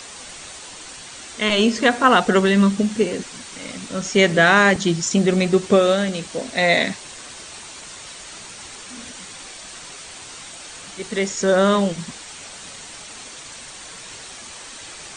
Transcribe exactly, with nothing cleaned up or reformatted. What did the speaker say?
É isso que eu ia falar, problema com peso. É, ansiedade, síndrome do pânico, é, depressão.